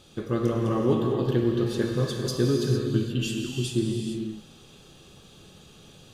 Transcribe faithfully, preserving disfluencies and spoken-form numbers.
Эта программа работы потребует от всех нас последовательных политических усилий.